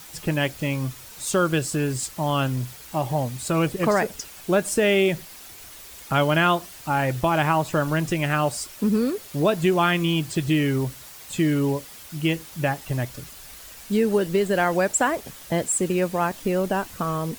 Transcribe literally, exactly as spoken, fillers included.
connecting services on a home. So if, if correct. Let's say I went out, I bought a house or I'm renting a house. Mm-hmm. What do I need to do to get that connected? You would visit our website at city of rock hill dot com